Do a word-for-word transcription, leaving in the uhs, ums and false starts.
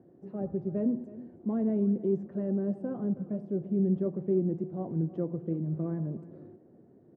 Hybrid event. My name is Claire Mercer. I'm Professor of Human Geography in the Department of Geography and Environment.